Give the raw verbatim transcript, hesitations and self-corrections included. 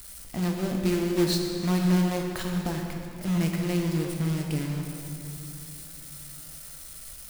And I won't be always my man will come back and make a lady of me again.